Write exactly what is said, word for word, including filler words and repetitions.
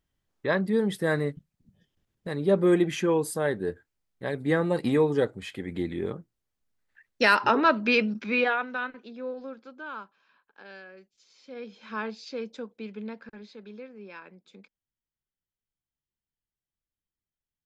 Yani diyorum işte yani yani ya böyle bir şey olsaydı. Yani bir yandan iyi olacakmış gibi geliyor. Ya ama bir, bir yandan iyi olurdu da e, şey her şey çok birbirine karışabilirdi yani. Çünkü